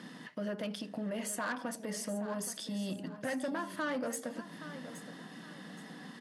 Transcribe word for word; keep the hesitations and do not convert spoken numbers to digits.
Você tem que conversar com as pessoas que... Pra desabafar, igual você tá falando.